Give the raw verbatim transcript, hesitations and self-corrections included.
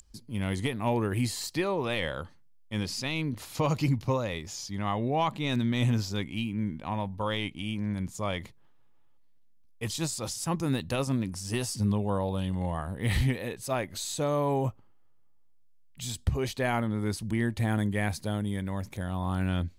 you know, he's getting older. He's still there in the same fucking place. You know, I walk in, the man is like eating on a break, eating, and it's like, it's just a, something that doesn't exist in the world anymore. It's like so just pushed out into this weird town in Gastonia, North Carolina.